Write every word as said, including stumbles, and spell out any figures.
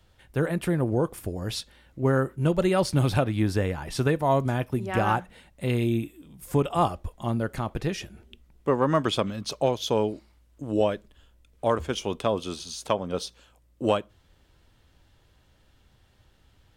they're entering a workforce where nobody else knows how to use A I. So they've automatically yeah. got a foot up on their competition. But remember something, it's also what artificial intelligence is telling us what